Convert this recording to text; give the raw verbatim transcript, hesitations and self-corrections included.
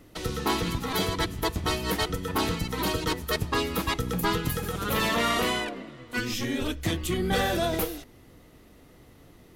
Jure que tu m'aimes.